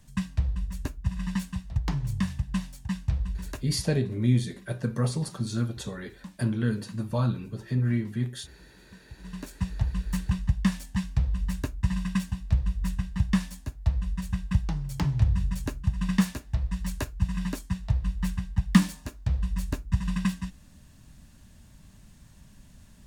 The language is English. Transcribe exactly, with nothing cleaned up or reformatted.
He studied music at the Brussels Conservatory and learned the violin with Henry Vieuxtemps.